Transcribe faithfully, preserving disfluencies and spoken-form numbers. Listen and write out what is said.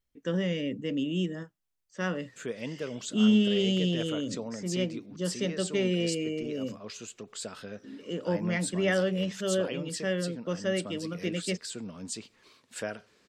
de, de mi vida, ¿sabes? Für Änderungsanträge der Y Fraktionen si bien C D U, yo siento C S U und S P D auf que Ausschusssdrucksache eh, o me han criado en eso, en esa einundzwanzig und cosa de que uno tiene que einundsiebzig, elf sechsundneunzig